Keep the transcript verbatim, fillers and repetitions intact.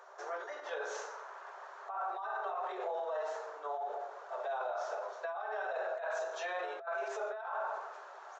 religious, but might not be always normal about ourselves. Now I know that that's a journey, but it's about